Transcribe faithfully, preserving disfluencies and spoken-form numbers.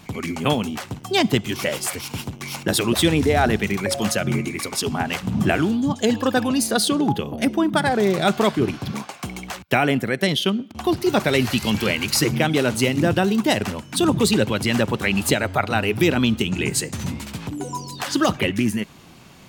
riunioni, niente più test. La soluzione ideale per il responsabile di risorse umane. L'alunno è il protagonista assoluto e può imparare al proprio ritmo. Talent Retention? Coltiva talenti con Twenix e cambia l'azienda dall'interno. Solo così la tua azienda potrà iniziare a parlare veramente inglese. Sblocca il business.